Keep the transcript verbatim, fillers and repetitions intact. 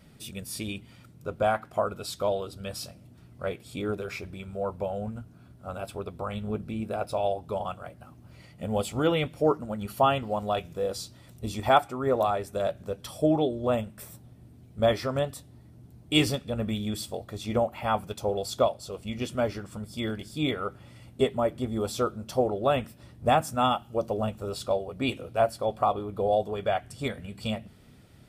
As you can see, the back part of the skull is missing. Right here, there should be more bone. Uh, that's where the brain would be. That's all gone right now. And what's really important when you find one like this is you have to realize that the total length measurement isn't going to be useful because you don't have the total skull. So if you just measured from here to here, it might give you a certain total length. That's not what the length of the skull would be, though. That skull probably would go all the way back to here, and you can't